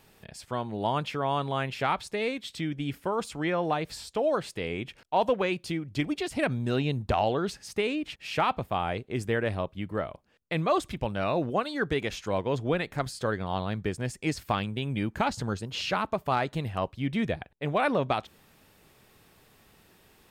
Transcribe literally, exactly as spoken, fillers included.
Yes, from launch your online shop stage to the first real life store stage, all the way to did we just hit a million dollars stage? Shopify is there to help you grow. And most people know one of your biggest struggles when it comes to starting an online business is finding new customers, and Shopify can help you do that. And what I love about